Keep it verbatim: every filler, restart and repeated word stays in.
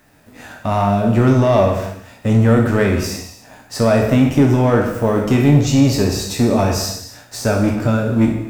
uh, your love and your grace. So I thank you, Lord, for giving Jesus to us so that we can, we